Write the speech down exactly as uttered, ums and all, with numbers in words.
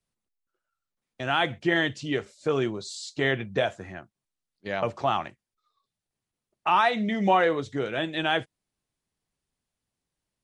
And I guarantee you Philly was scared to death of him, yeah. of Clowney. I knew Mario was good. And, and I've